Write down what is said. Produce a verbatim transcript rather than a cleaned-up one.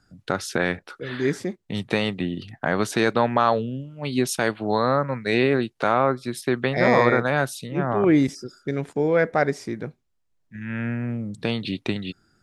Tá certo. Entendesse? Entendi. Aí você ia domar um, ia sair voando nele e tal, ia ser bem da hora, É né? Assim, ó. tipo isso. Se não for, é parecido. Hum, entendi, entendi.